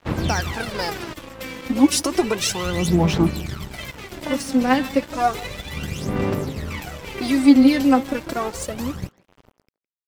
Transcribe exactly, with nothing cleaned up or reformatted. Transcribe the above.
Так, предмет. Ну, что-то большое, возможно. Косметика. Ювелірна прикраса.